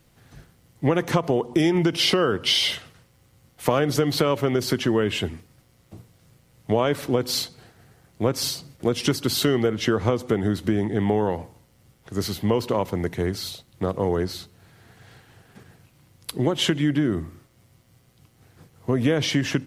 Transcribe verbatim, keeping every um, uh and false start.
When a couple in the church finds themselves in this situation, wife, let's let's let's just assume that it's your husband who's being immoral, because this is most often the case, not always. What should you do? Well, yes, you should